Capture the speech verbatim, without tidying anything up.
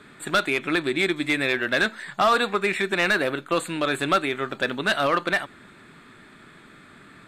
Cinema തിയേറ്ററിൽ വലിയൊരു വിജയം നേടിയിട്ടുണ്ടായിരുന്നു. ആ ഒരു പ്രതീക്ഷയിൽ തന്നെയാണ് ഡേവിഡ് ക്രോസ് എന്ന് പറയുന്ന സിനിമ തിയേറ്ററിലോട്ട് തരുന്നത്. അതോടൊപ്പം